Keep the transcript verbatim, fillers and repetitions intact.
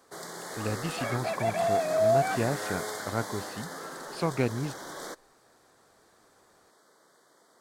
La dissidence contre Mathias Rákóczi s'organise